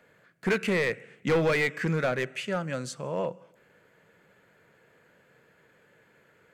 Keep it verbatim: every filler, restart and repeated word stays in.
그렇게 여호와의 그늘 아래 피하면서